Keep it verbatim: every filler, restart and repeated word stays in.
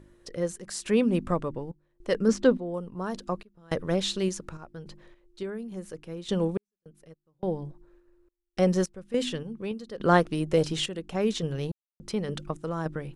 It is extremely probable that Mister Vaughan might occupy Rashleigh's apartment during his occasional residence at the Hall, and his profession rendered it likely that he should occasionally be a tenant of the library.